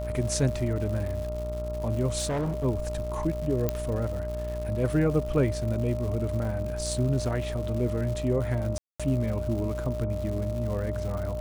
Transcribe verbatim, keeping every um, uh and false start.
I consent to your demand, on your solemn oath to quit Europe forever, and every other place in the neighborhood of man, as soon as I shall deliver into your hands a female who will accompany you in your exile.